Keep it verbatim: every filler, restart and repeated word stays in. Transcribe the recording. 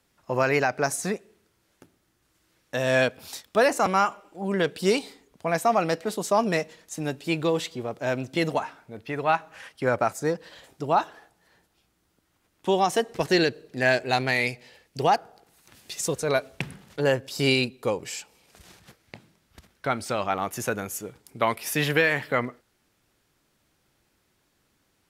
On va aller la placer euh, pas nécessairement où le pied. Pour l'instant, on va le mettre plus au centre, mais c'est notre pied gauche qui va... Euh, pied droit. Notre pied droit qui va partir. Droit. Pour ensuite porter le, le, la main droite, puis sortir le, le pied gauche. Comme ça, au ralenti, ça donne ça. Donc, si je vais comme...